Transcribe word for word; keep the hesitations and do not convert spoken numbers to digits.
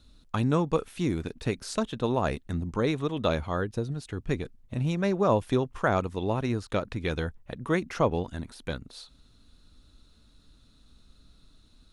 I know but few that take such a delight in the brave little diehards as Mister Piggott, and he may well feel proud of the lot he has got together at great trouble and expense.